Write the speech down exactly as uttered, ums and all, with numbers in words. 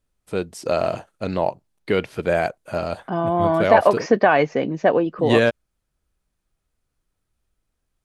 Foods uh, are not good for that. Uh, Oh, is they that often, oxidizing? Is that what you call yeah,